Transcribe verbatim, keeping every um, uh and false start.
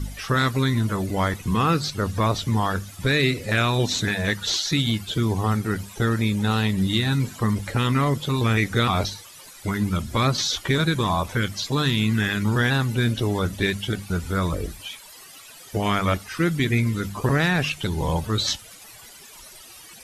traveling in a white Mazda bus marked B L six C two hundred thirty-nine yen from Kano to Lagos, when the bus skidded off its lane and rammed into a ditch at the village, while attributing the crash to overspeed.